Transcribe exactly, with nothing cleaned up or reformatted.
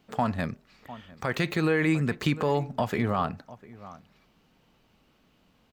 upon him, particularly the people of Iran.